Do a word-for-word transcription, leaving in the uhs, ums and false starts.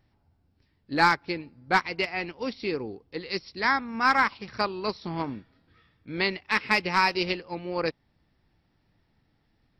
لكن بعد أن أسروا الإسلام ما راح يخلصهم من أحد هذه الأمور